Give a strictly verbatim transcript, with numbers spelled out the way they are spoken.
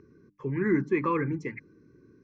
同日，最高人民检察